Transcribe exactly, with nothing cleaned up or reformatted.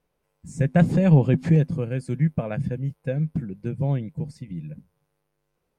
Cette affaire aurait pu être résolue par la famille Temple devant une cour civile.